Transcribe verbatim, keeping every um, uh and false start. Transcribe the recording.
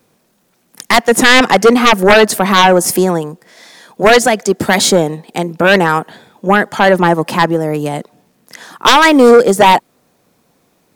At the time, I didn't have words for how I was feeling. Words like depression and burnout weren't part of my vocabulary yet. All I knew is that